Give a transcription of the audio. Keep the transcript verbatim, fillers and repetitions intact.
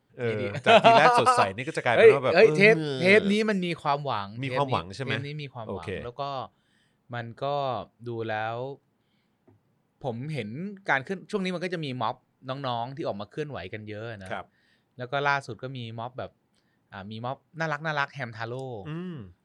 เออจากทีแรกสดใสนี่ก็จะกลายเป็นว่าแบบเฮ้ยเทปเทปนี้มันมีความหวังมีความหวังใช่ไหมเทปนี้มีความหวังแล้วก็มันก็ดูแล้วผมเห็นการขึ้นช่วงนี้มันก็จะมีม็อบน้องๆที่ออกมาเคลื่อนไหวกันเยอะนะครับแล้วก็ล่าสุดก็มีม็อบแบบอ่ามีม็อบน่ารักน่ารักแฮมทาโร่